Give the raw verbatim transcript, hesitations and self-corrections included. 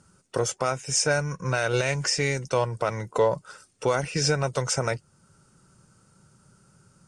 Προσπάθησε να ελέγξει τον πανικό που άρχιζε να τον ξανακύλευε.